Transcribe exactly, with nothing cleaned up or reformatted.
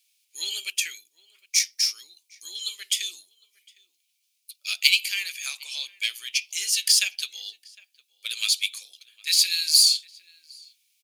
Rule number two. True. True. Rule number two. Uh, any kind of alcoholic beverage is acceptable, but it must be cold. This is